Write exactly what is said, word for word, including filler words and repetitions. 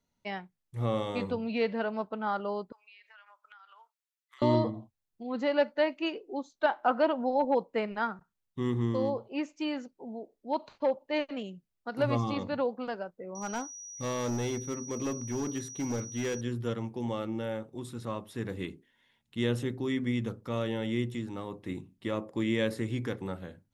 हैं कि हाँ। तुम ये धर्म अपना लो, तुम ये धर्म अपना लो। हम्म। तो मुझे लगता है कि उस टा- अगर वो होते ना, हम्म। हम्म। तो इस चीज वो, वो थोपते नहीं, मतलब इस चीज पे हाँ। रोक लगाते हो, है ना। हाँ नहीं, फिर मतलब जो जिसकी मर्जी है, जिस धर्म को मानना है उस हिसाब से रहे, कि ऐसे कोई भी धक्का या ये चीज ना होती कि आपको ये ऐसे ही करना है।